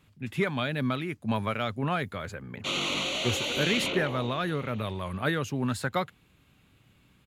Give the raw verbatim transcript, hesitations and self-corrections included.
nyt hieman enemmän liikkumavaraa kuin aikaisemmin. Jos risteävällä ajoradalla on ajosuunnassa kaksi